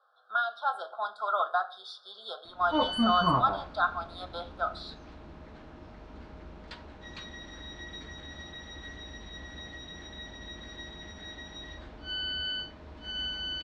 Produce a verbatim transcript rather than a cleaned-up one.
مرکز کنترل و پیشگیری بیماری سازمان جهانی بهداشت.